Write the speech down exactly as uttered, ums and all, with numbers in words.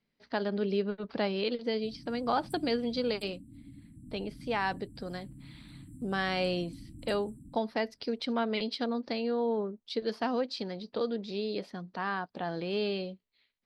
ficar lendo livro para eles, e a gente também gosta mesmo de ler, tem esse hábito, né? Mas eu confesso que ultimamente eu não tenho tido essa rotina de todo dia sentar para ler.